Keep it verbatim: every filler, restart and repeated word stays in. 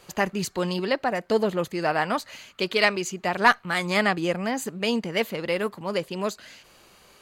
estar disponible para todos los ciudadanos que quieran visitarla mañana viernes veinte de febrero, como decimos,